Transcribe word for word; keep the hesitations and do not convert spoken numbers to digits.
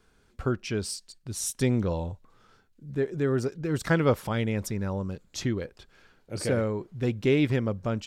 purchased the Stingle, there, there was a, there was kind of a financing element to it. Okay. So they gave him a bunch.